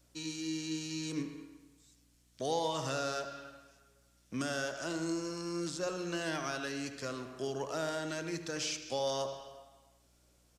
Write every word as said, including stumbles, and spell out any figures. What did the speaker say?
طه ما أنزلنا عليك القرآن لتشقى